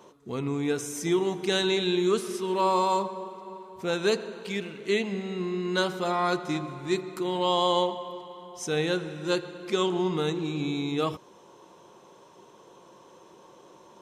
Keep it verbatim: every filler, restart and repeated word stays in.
ونيسرك لليسرى فذكر إن نفعت الذكرى سيذكر من يخشى